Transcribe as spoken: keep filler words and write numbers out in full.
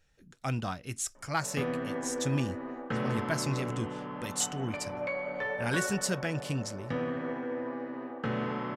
Undie. It's classic. It's, to me, it's one of the best things you ever do, but it's storytelling. And I listened to Ben Kingsley.